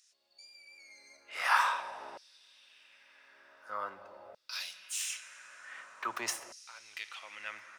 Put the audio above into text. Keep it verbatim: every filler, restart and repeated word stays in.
Ja. Und eins. Du bist angekommen am